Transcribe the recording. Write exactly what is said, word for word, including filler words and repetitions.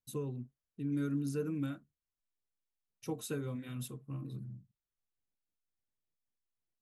oğlum. Bilmiyorum, izledim mi? Çok seviyorum yani Sopranos'u.